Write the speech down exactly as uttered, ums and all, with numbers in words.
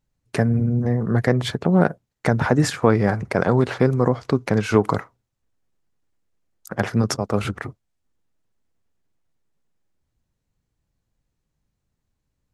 كان ما كانش اللي هو، كان حديث شوية يعني. كان أول فيلم روحته كان الجوكر ألفين وتسعتاشر.